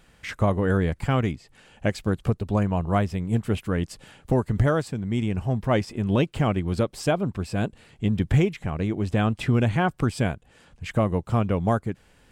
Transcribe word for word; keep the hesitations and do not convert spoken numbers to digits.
Chicago area counties. Experts put the blame on rising interest rates. For comparison, the median home price in Lake County was up seven percent. In DuPage County, it was down two point five percent. The Chicago condo market